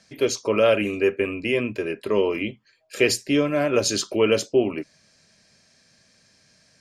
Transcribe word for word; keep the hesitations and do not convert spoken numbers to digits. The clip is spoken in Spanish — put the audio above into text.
El Distrito Escolar Independiente de Troy gestiona las escuelas públicas.